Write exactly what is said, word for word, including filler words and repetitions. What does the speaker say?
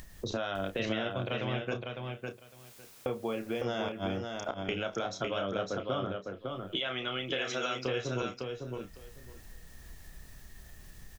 O sea, termina el contrato con el contrato con el contrato con el pues vuelven a, vuelven a, a abrir la plaza para otra persona. otra persona. Y a mí no me interesa tanto eso por todo eso por todo eso.